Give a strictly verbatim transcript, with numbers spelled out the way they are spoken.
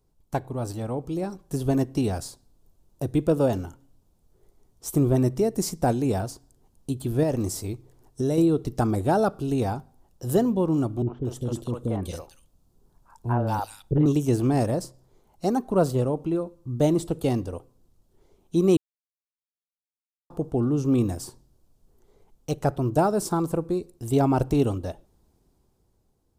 Τα κρουαζιερόπλοια της Βενετίας. Επίπεδο ένα. Στην Βενετία της Ιταλίας, η κυβέρνηση λέει ότι τα μεγάλα πλοία δεν μπορούν να μπουν στο ιστορικό κέντρο. Αλλά πριν λίγες μέρες, ένα κρουαζιερόπλοιο μπαίνει στο κέντρο. Είναι από πολλούς μήνες. Εκατοντάδες άνθρωποι διαμαρτύρονται.